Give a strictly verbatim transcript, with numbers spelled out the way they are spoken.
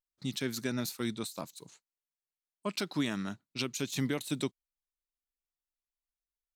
względem swoich dostawców. Oczekujemy, że przedsiębiorcy do